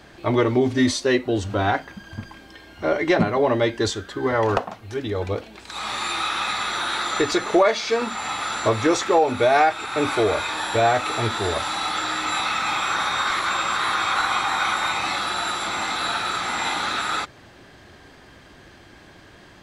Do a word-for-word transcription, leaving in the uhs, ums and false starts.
I'm going to move these staples back. Uh, again, I don't want to make this a two-hour video, but it's a question of just going back and forth, back and forth.